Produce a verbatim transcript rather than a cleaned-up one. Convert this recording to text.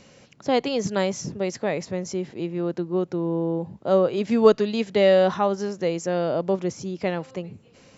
so I think it's nice but it's quite expensive if you were to go to uh if you were to live the houses that is uh above the sea kind of thing